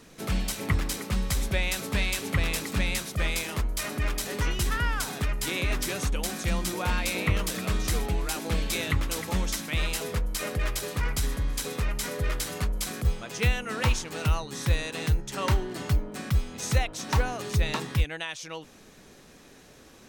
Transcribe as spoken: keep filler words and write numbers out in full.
Spam, spam, spam, spam, spam. Yeah, just don't tell me who I am, and I'm sure I won't get no more spam. My generation, when all is said and told, is sex, drugs, and international.